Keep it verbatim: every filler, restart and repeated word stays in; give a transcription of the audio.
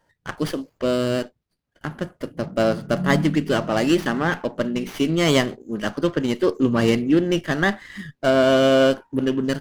aku sempet apa tetap tetap tajam gitu, apalagi sama opening scene-nya yang menurut aku tuh openingnya tuh lumayan unik karena eh bener-bener